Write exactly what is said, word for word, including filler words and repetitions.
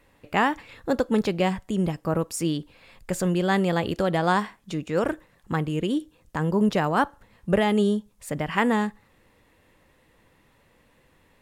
untuk mencegah tindak korupsi. Kesembilan nilai itu adalah jujur, mandiri, tanggung jawab, berani, sederhana,